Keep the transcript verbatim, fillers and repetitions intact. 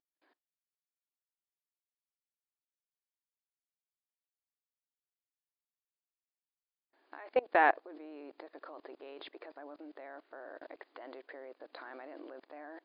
I think that would be difficult to gauge because I wasn't there for extended periods of time. I didn't live there.